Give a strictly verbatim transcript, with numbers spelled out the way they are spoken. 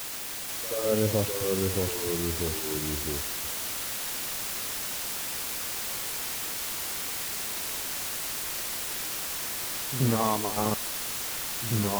No, ma... No.